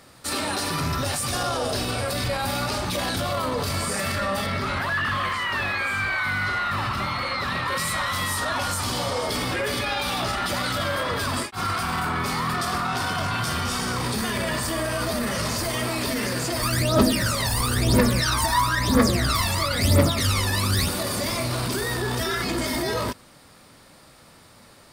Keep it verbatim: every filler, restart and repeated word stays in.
Let's go. Here we go. Get low. Get low. Like the sun, so let's go. Here we go. Get low.